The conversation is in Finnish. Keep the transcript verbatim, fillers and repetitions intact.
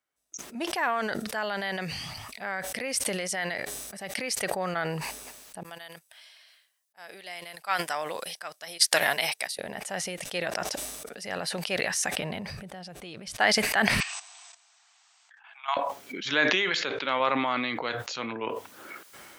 Mikä on tällainen äh, kristillisen tai kristikunnan tämmöinen äh, yleinen kanta ollut kautta historian ehkäisyyn? Että sä siitä kirjoitat siellä sun kirjassakin, niin miten sä tiivistäisit tämän? No silleen tiivistettynä varmaan, niin kuin, että se on ollut